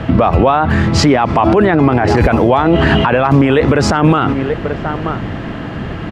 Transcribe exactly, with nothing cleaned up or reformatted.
bahwa siapapun yang menghasilkan uang adalah milik bersama. Milik bersama.